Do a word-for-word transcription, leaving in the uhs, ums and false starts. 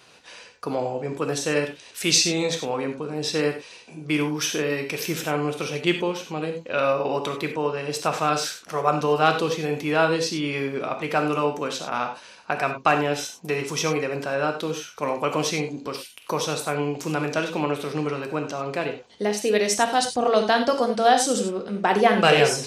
como bien pueden ser phishings, como bien pueden ser virus eh, que cifran nuestros equipos, ¿vale? Uh, otro tipo de estafas robando datos, identidades y aplicándolo pues a, a campañas de difusión y de venta de datos, con lo cual consiguen pues, cosas tan fundamentales como nuestros números de cuenta bancaria. Las ciberestafas, por lo tanto, con todas sus variantes. variantes.